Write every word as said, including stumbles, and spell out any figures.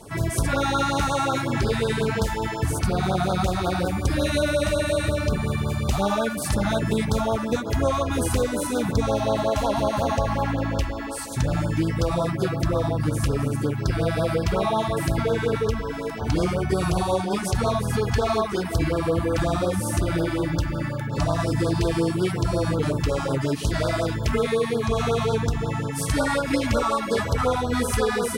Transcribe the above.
I'm standing on the promises of God. Standing on the promises that never fail. Let the harvest drops of God that flow us sail. By the living word of God I shall prevail. Standing on the promises